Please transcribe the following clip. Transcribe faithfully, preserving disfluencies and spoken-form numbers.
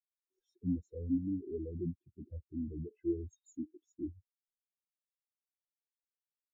in the ceremony related to protecting the ritual's secrecy.